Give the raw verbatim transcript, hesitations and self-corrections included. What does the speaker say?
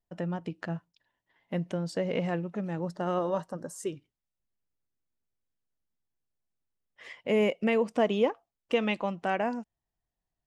temática. Entonces es algo que me ha gustado bastante. Sí. Eh, me gustaría que me contaras